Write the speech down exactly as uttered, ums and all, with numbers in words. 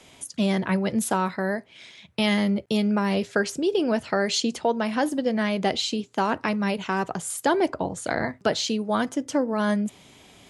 And I went and saw her. And in my first meeting with her, she told my husband and I that she thought I might have a stomach ulcer, but she wanted to run